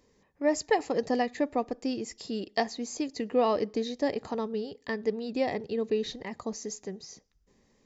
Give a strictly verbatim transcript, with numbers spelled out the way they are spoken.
respect for intellectual property is key as we seek to grow our digital economy and the media and innovation ecosystems